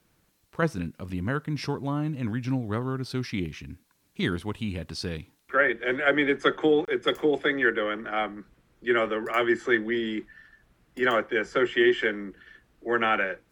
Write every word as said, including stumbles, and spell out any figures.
president of the American Short Line and Regional Railroad Association. Here's what he had to say. Great. And I mean, it's a cool, it's a cool thing you're doing. Um, you know, the, obviously we, you know, at the association, we're not a,